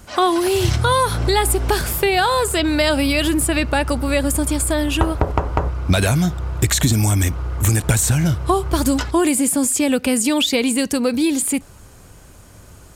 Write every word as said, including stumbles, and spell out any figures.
Oh oui! Oh, là c'est parfait! Oh, c'est merveilleux! Je ne savais pas qu'on pouvait ressentir ça un jour. Madame, excusez-moi, mais vous n'êtes pas seule? Oh, pardon. Oh, les essentielles occasions chez Alizé Automobile, c'est